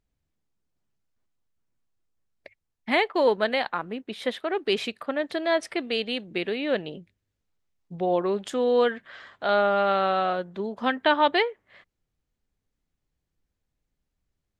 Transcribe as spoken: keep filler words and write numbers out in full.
হ্যাঁ গো, মানে আমি বিশ্বাস করো বেশিক্ষণের জন্য আজকে বেরিয়ে বেরোইও নি। বড় জোর আহ দু ঘন্টা হবে।